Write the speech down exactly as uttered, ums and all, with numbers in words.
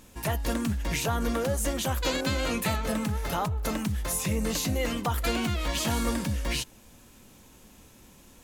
Тәттім, жаным өзің жақтың, тәттім, таптым, сен ішінен бақтың, жаным.